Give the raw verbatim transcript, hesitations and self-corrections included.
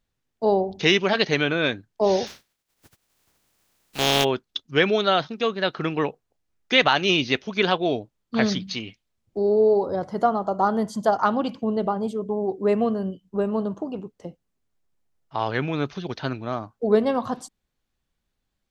어, 개입을 하게 되면은 어, 뭐 외모나 성격이나 그런 걸 꽤 많이 이제 포기를 하고 갈 수 응. 있지. 오, 야, 대단하다. 나는 진짜 아무리 돈을 많이 줘도 외모는, 외모는 포기 못해. 아, 외모는 포기 못 하는구나. 어, 왜냐면 같이